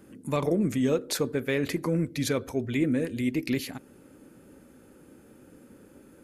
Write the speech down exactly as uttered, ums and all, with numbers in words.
warum wir zur Bewältigung dieser Probleme lediglich